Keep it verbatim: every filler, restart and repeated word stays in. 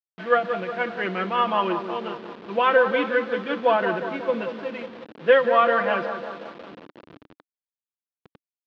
I grew up in the country, and my mom always told us, the water we drink, the good water. The people in the city, their water has